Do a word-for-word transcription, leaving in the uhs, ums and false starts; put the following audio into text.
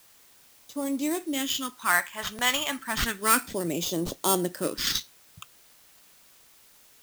Torndirrup National Park has many impressive rock formations on the coast.